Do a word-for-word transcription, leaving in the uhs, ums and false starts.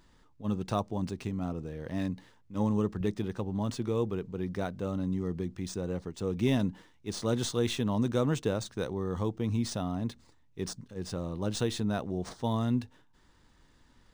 one of the top ones that came out of there. And no one would have predicted it a couple months ago, but it, but it got done, and you were a big piece of that effort. So, again, it's legislation on the governor's desk that we're hoping he signed. It's, it's uh, legislation that will fund